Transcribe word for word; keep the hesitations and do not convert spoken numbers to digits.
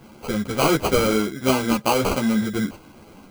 Because I was uh, going up, I was someone who didn't